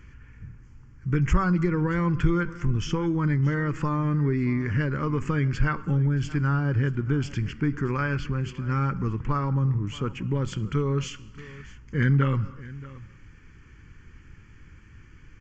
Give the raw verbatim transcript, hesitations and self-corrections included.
Been trying to get around to it from the Soul Winning Marathon. We had other things happen on Wednesday night. Had the visiting speaker last Wednesday night, Brother Plowman, who was such a blessing to us. And uh,